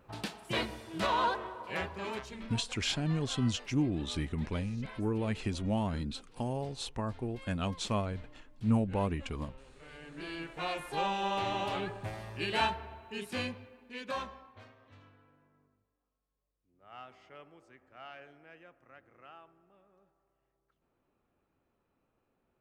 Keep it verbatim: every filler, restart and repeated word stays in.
Mister Samuelson's jewels, he complained, were like his wines, all sparkle and outside, no body to them.